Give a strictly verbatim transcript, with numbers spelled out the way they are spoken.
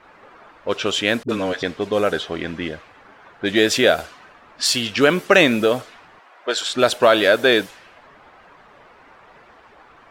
ochocientos, novecientos dólares hoy en día. Entonces yo decía, si yo emprendo, pues las probabilidades de